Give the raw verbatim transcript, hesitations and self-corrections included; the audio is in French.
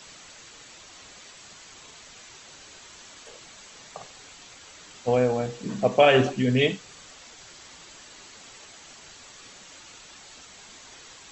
Ouais, ouais. Papa a espionné.